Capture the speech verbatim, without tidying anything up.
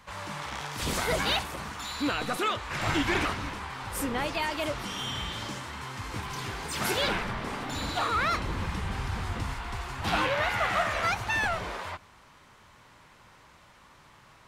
任せろ。いけるか。つないであげる。次。やあ。やりました。